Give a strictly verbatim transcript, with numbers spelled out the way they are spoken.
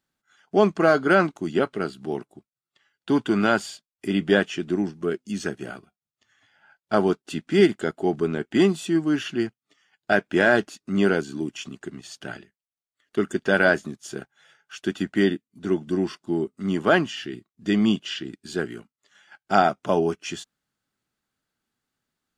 Он про огранку, я про сборку. Тут у нас ребячья дружба и завяла. А вот теперь, как оба на пенсию вышли, опять неразлучниками стали. Только та разница, что теперь друг дружку не Ваньшей да Митшей зовем, а по отчеству.